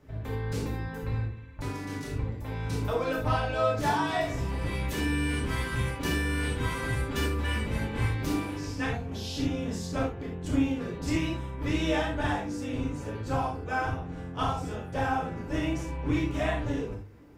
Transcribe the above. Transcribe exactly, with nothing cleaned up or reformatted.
I will apologize. Snack machine is stuck between the T V and magazines that talk about us of doubt and things we can't live.